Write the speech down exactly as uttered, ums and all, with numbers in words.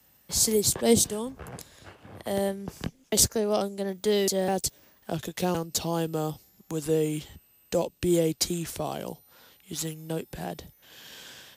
a silly space storm. Um, basically what I'm going to do is add like a countdown timer with a .bat file using Notepad.